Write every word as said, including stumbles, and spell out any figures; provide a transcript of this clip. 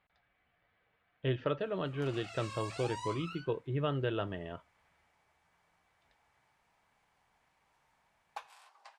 È il fratello maggiore del cantautore politico Ivan Della Mea.